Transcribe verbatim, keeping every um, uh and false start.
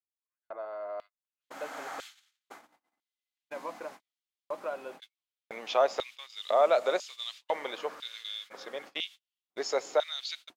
انا انا بكره بكره مش عايز تنتظر. اه لا ده لسه، ده انا في ام اللي شفت موسمين فيه لسه السنه في ستة